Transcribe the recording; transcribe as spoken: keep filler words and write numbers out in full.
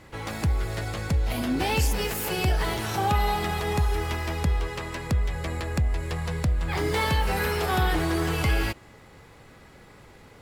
And makes me feel at home. I never wanna leave.